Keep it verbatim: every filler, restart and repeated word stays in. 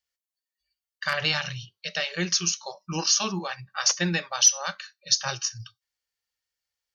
Kareharri eta igeltsuzko lurzoruan hazten den basoak estaltzen du.